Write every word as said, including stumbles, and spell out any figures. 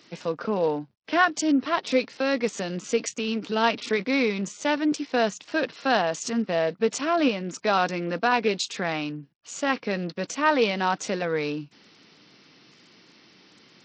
Rifle Corps. Captain Patrick Ferguson, sixteenth Light Dragoons, seventy-first Foot first and third Battalions guarding the baggage train. second Battalion Artillery.